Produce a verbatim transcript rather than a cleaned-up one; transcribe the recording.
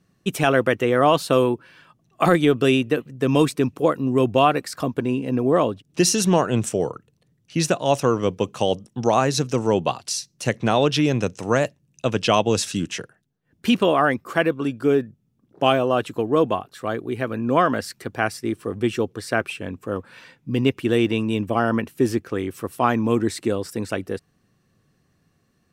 retailer, but they are also arguably the, the most important robotics company in the world. This is Martin Ford. He's the author of a book called Rise of the Robots, Technology and the Threat of a Jobless Future. People are incredibly good biological robots, right? We have enormous capacity for visual perception, for manipulating the environment physically, for fine motor skills, things like this.